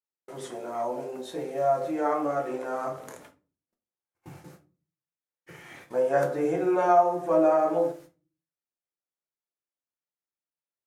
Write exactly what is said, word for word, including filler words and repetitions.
أنفسنا ومن سيئات أعمالنا من يهده الله فلا مضل